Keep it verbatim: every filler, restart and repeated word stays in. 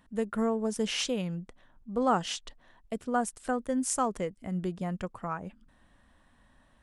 The girl was ashamed, blushed, at last felt insulted, and began to cry.